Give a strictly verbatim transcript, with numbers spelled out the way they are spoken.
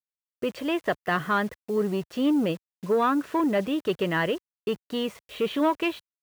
पिछले सप्ताहांत पूर्वी चीन में गुआंगफू नदी के किनारे इक्कीस शिशुओं के